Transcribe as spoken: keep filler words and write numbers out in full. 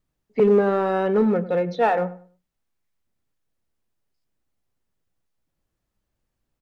Film eh, non molto leggero.